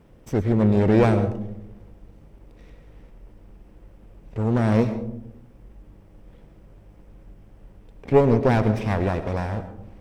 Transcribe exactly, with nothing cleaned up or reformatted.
สื่อพิมพ์วันนี้หรือยังรู้ไหมเรื่องนี้กลายเป็นข่าวใหญ่ไปแล้ว